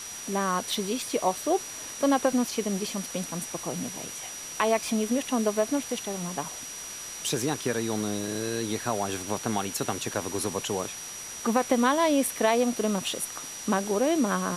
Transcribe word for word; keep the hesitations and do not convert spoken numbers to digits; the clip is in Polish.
dla trzydziestu osób, to na pewno z siedemdziesiąt pięć tam spokojnie wejdzie. A jak się nie zmieszczą do wewnątrz, to jeszcze na dachu. Przez jakie rejony jechałaś w Gwatemali? Co tam ciekawego zobaczyłaś? Gwatemala jest krajem, który ma wszystko. Ma góry, ma